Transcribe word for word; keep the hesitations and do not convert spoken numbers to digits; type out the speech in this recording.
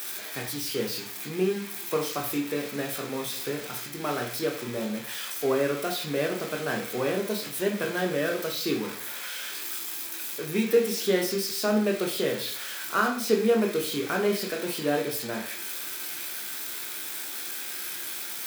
κακή σχέση. Μην προσπαθείτε να εφαρμόσετε αυτή τη μαλακία που λένε ο έρωτας με έρωτα περνάει. Ο έρωτας δεν περνάει με έρωτα σίγουρα. Δείτε τις σχέσεις σαν μετοχές. Αν σε μια μετοχή, αν έχεις εκατό χιλιάρικα στην άκρη,